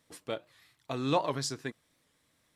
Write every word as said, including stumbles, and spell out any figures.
But a lot of us are thinking